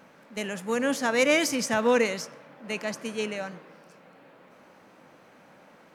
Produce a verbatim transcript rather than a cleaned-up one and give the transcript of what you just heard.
de los buenos saberes y sabores de Castilla y León.